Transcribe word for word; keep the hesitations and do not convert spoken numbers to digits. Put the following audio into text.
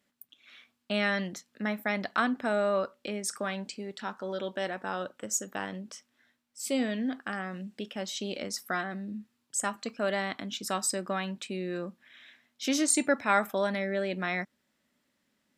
And my friend Anpo is going to talk a little bit about this event soon um, because she is from South Dakota, and she's also going to, she's just super powerful, and I really admire her.